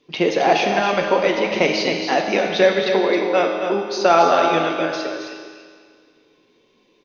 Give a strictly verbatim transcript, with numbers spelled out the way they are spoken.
His astronomical education at the Observatory of Uppsala University.